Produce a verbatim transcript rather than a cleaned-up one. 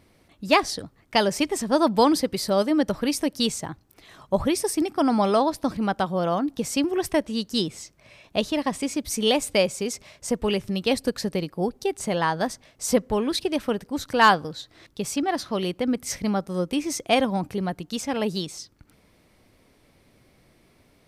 Γεια σου! Καλώς ήρθες σε αυτό το bonus επεισόδιο με τον Χρήστο Κίσα. Ο Χρήστος είναι οικονομολόγος των χρηματαγορών και σύμβουλος στρατηγικής. Έχει εργαστεί σε υψηλές θέσεις σε πολυεθνικές του εξωτερικού και της Ελλάδας σε πολλούς και διαφορετικούς κλάδους και σήμερα ασχολείται με τις χρηματοδοτήσεις έργων κλιματικής αλλαγής.